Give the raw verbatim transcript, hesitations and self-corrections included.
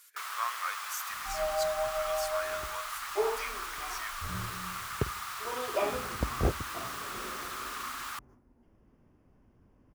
Im Rahmen eines Divisionskommandos war er dort für die Demobilisierung.